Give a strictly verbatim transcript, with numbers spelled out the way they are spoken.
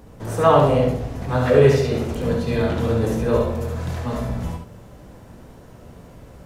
素直になんか嬉しい気持ちがあるんですけど、まあ、